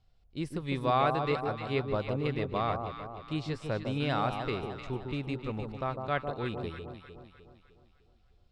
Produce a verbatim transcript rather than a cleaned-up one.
इस विवाद दे अग्गे बधने दे बाद किश सदियें आस्तै छुट्टी दी प्रमुखता घट्ट होई गेई।